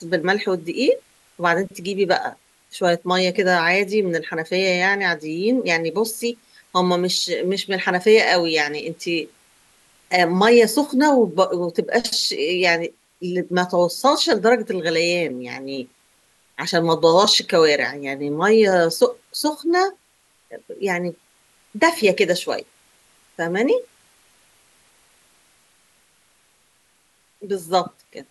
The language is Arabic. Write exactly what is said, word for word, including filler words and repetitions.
بالملح والدقيق. وبعدين تجيبي بقى شوية مية كده عادي من الحنفية، يعني عاديين. يعني بصي، هما مش مش من الحنفية قوي يعني. انتي آه، مية سخنة وب- وتبقاش يعني ما توصلش لدرجة الغليان يعني، عشان ما تبوظش الكوارع. يعني مية س- سخنة يعني، دافية كده شوية. فاهماني؟ بالظبط كده.